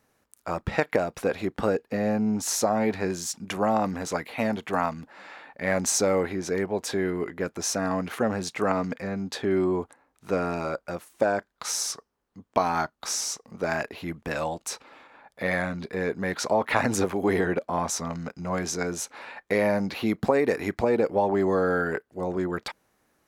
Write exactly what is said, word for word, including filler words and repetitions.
a pickup that he put inside his drum, his like hand drum. And so he's able to get the sound from his drum into the effects box that he built. And it makes all kinds of weird, awesome noises. And he played it. He played it while we were while we were talking.